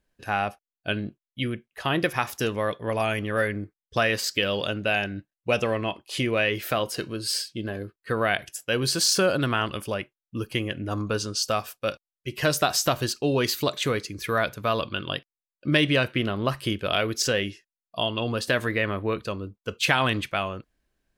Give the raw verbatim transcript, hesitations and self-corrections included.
have, and you would kind of have to re- rely on your own player skill, and then whether or not Q A felt it was, you know, correct. There was a certain amount of like looking at numbers and stuff, but because that stuff is always fluctuating throughout development, like maybe I've been unlucky, but I would say on almost every game I've worked on, the, the challenge balance